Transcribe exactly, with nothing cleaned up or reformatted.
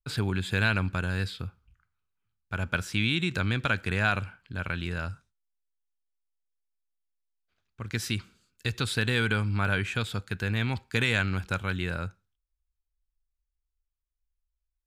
evolucionaron para eso, para percibir y también para crear la realidad. Porque sí, estos cerebros maravillosos que tenemos crean nuestra realidad.